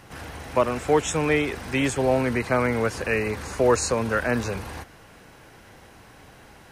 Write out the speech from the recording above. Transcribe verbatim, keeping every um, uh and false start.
But unfortunately, these will only be coming with a four-cylinder engine.